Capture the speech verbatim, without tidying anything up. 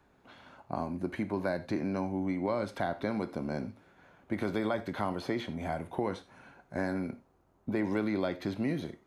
Um, the people that didn't know who he was tapped in with him, and because they liked the conversation we had, of course, and they really liked his music.